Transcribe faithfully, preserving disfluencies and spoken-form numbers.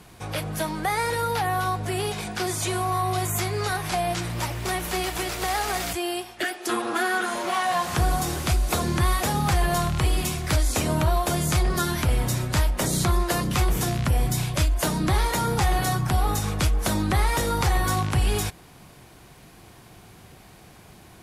It don't matter where I'll be, cause you always in my head, like my favorite melody. It don't matter where I go, it don't matter where I'll be, cause you always in my head, like a song I can't forget. It don't matter where I go, it don't matter where I'll be.